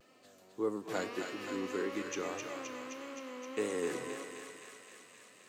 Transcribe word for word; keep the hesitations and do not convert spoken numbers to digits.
Whoever packed it didn't do a very good job. And